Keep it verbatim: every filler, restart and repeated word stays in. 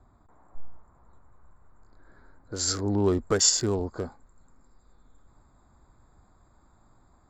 злой поселка